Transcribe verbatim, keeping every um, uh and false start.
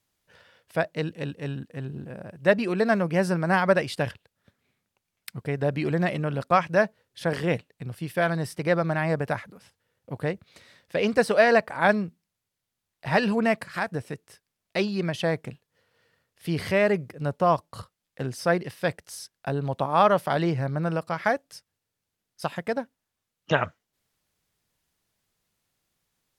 فال ال ال ال ده بيقول لنا انه جهاز المناعه بدا يشتغل. اوكي، ده بيقول لنا انه اللقاح ده شغال، انه في فعلا استجابه مناعيه بتحدث. اوكي، فانت سؤالك عن هل هناك حدثت اي مشاكل في خارج نطاق السايد افكتس المتعارف عليها من اللقاحات، صح كده؟ نعم.